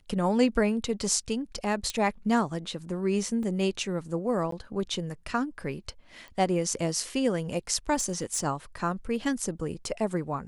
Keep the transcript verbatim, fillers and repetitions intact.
can only bring to distinct abstract knowledge of the reason the nature of the world which in the concrete, that is, as feeling, expresses itself comprehensibly to everyone.